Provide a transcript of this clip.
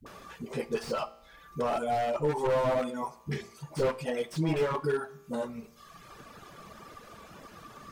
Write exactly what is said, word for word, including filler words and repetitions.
you pick this up. But uh, overall, you know, it's okay. It's mediocre. Um,